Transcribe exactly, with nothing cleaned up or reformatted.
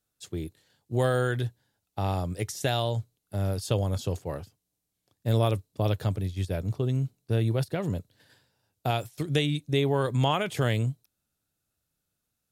Suite, Word, um, Excel, uh, so on and so forth. And a lot of a lot of companies use that, including the U S government. Uh, th- they they were monitoring